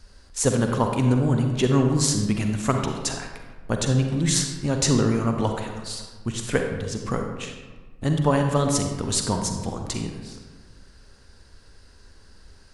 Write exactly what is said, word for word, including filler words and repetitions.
Seven o'clock in the morning, General Wilson began the frontal attack by turning loose the artillery on a blockhouse, which threatened his approach, and by advancing the Wisconsin Volunteers.